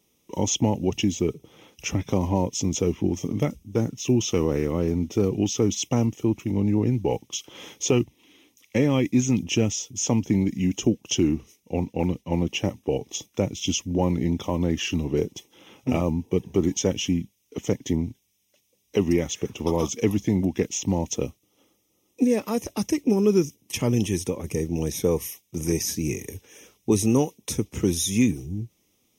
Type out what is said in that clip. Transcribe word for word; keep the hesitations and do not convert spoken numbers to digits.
our smartwatches that track our hearts and so forth. That that's also A I, and uh, also spam filtering on your inbox. So A I isn't just something that you talk to on on a, on a chatbot. That's just one incarnation of it. Mm. Um, but but it's actually affecting every aspect of our lives. Everything will get smarter. Yeah, I, th- I think one of the challenges that I gave myself this year was not to presume